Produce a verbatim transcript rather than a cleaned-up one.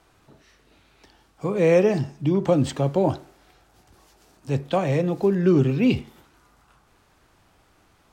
Hva er det du pønsker på? Dette er noe lureri.